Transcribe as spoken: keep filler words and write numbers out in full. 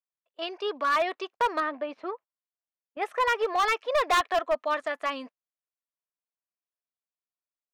Antibiotic त माग्दैछु। यसका लागि मलाई किन डाक्टरको पर्चा चाहिन्छ?